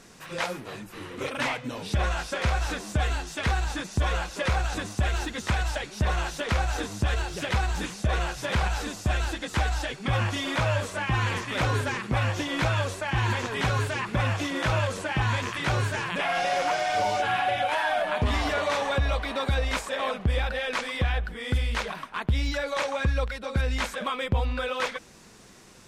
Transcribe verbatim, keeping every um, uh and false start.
Mami, pónmelo y